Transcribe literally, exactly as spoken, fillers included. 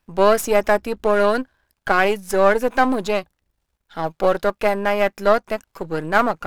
बस येता ती पळोवन काळीज जड जाता म्हजें. हांव परतो केन्ना येतलों तें खबर ना म्हाका.